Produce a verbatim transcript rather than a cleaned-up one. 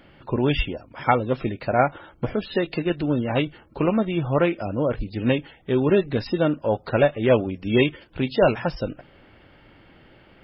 Croatia maxaa laga fili karaa muxuuse kaga duwan yahay kulamadii horey aan u arki jirnay ee wareegga sidan oo kale ayaa weydiiyay Rijaal Xasan